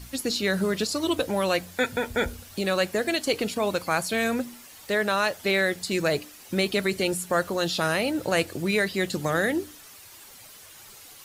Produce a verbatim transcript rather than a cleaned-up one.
this year who are just a little bit more like, uh, uh, uh, you know, like they're going to take control of the classroom. They're not there to like make everything sparkle and shine. Like we are here to learn.